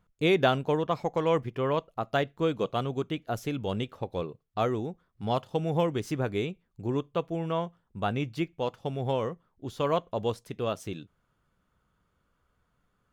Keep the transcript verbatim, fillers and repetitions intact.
এই দান কৰোঁতাসকলৰ ভিতৰত আটাইতকৈ গতানুগতিক আছিল বণিকসকল, আৰু মঠসমূহৰ বেছিভাগেই গুৰুত্বপূৰ্ণ বাণিজ্যিক পথসমূহৰ ওচৰত অৱস্থিত আছিল।